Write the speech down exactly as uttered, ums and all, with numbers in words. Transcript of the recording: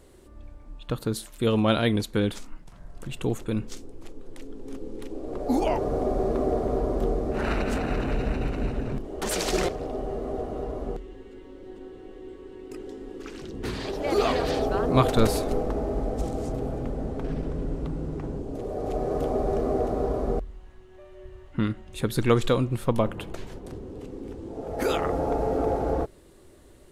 Ich dachte, es wäre mein eigenes Bild, weil ich doof bin. Mach das. Hm, ich habe sie, glaube ich, da unten verbuggt.